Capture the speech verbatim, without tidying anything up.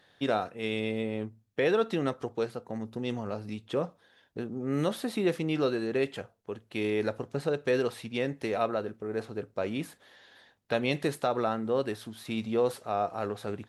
Mira, eh, Pedro tiene una propuesta, como tú mismo lo has dicho. Eh, No sé si definirlo de derecha, porque la propuesta de Pedro, si bien te habla del progreso del país, también te está hablando de subsidios a, a los agricultores.